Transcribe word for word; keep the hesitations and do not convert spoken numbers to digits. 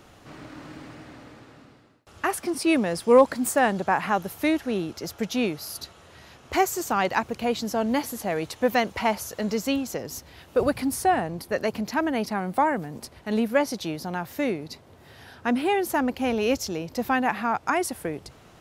As consumers, we're all concerned about how the food we eat is produced. Pesticide applications are necessary to prevent pests and diseases, but we're concerned that they contaminate our environment and leave residues on our food. I'm here in San Michele, Italy, to find out how Isofruit